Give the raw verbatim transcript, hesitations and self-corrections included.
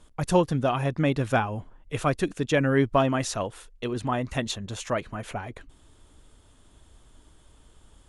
I told him that I had made a vow. If I took the Generu by myself, it was my intention to strike my flag.